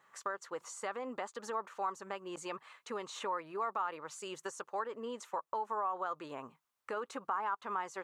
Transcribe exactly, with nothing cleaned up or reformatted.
Experts with seven best-absorbed forms of magnesium to ensure your body receives the support it needs for overall well-being. Go to bioptimizer